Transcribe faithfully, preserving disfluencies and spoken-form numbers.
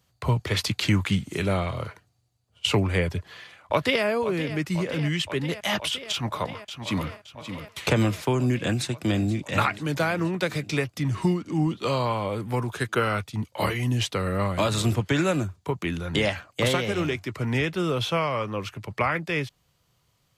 på plastikkirurgi eller solhatte. Og det er jo det er, med de her nye spændende apps, som kommer, Simon. Simon. Kan man få et nyt ansigt med en ny app? Nej, men der er nogen, der kan glatte din hud ud, og hvor du kan gøre dine øjne større. Og altså sådan på billederne? På billederne. Ja. ja og så ja, kan ja. du lægge det på nettet, og så når du skal på blind dates,